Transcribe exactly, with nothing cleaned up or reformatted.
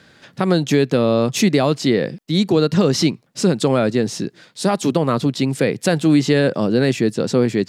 他们觉得去了解敌国的特性是很重要的一件事，所以他主动拿出经费赞助一些、呃、人类学者、社会学